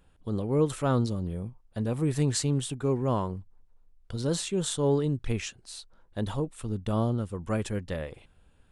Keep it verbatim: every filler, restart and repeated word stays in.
When the world frowns on you, and everything seems to go wrong, possess your soul in patience, and hope for the dawn of a brighter day.